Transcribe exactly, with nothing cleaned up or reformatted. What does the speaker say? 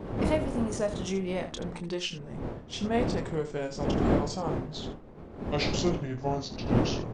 If everything is left to Juliet unconditionally, she may take her affairs onto our hands. I shall certainly advise her to do so.